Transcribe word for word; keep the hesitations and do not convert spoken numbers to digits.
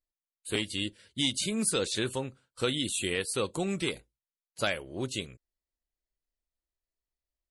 随即一青色石峰和一血色宫殿，在无尽